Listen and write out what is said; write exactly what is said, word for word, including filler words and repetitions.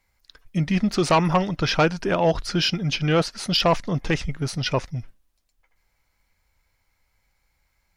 In diesem Zusammenhang unterscheidet er auch zwischen Ingenieurswissenschaften und Technikwissenschaften.